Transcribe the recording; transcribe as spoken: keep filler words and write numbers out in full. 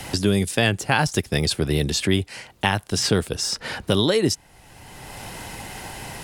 is doing fantastic things for the industry at the surface. The latest